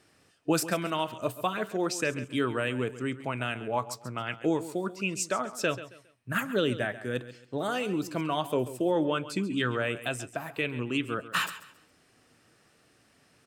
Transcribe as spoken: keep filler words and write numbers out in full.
was coming off a five four seven E R A with three point nine walks per nine over fourteen starts, so not really that good. Lyon was coming off a four point one two E R A as a back-end reliever.